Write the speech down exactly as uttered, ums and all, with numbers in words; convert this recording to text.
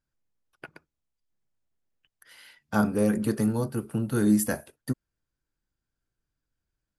A ver, yo tengo otro punto de vista.